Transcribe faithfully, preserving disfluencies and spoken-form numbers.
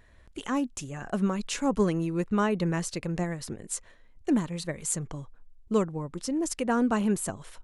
The idea of my troubling you with my domestic embarrassments. The matter's very simple. Lord Warburton must get on by himself.